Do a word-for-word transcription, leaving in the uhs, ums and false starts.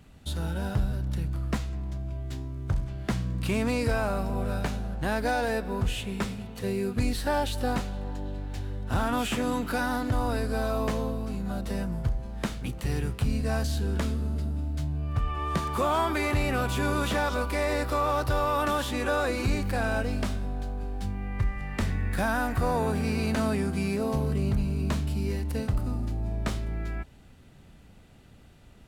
君がほら流れ星って指さしたあの瞬間の笑顔今でも見てる気がする。コンビニの駐車場蛍光灯の白い光缶コーヒーの指折りに消えてく